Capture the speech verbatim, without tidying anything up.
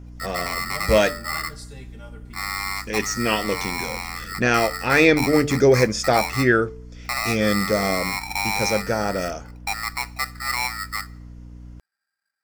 Um, but it's not looking good. Now, I am going to go ahead and stop here, and um, because I've got a...